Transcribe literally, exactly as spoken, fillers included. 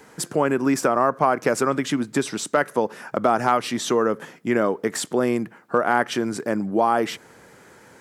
this point, at least on our podcast, I don't think she was disrespectful about how she sort of, you know, explained her actions and why she